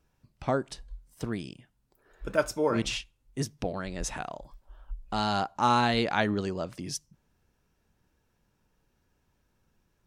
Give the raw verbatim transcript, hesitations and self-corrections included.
Part three. But that's boring. Which is boring as hell. Uh, I I really love these